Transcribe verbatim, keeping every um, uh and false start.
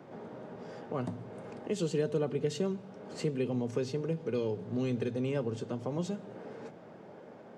Bueno, eso sería toda la aplicación. Simple como fue siempre, pero muy entretenida, por eso tan famosa.